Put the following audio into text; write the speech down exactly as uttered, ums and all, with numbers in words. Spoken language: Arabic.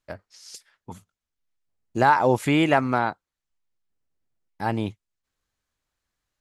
وف- لا، وفي لما، يعني